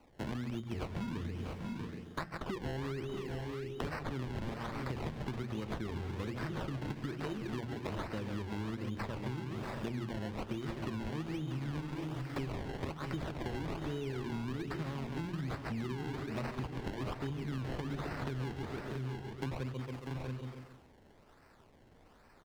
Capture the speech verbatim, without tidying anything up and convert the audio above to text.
Aktuell aktuelle Situation. Weil du kannst zum Beispiel elf noch installieren in Sachen, wenn du da was stehst, genauso wie das praktisch große Meta-Unistil, was du ausdenken konntest, und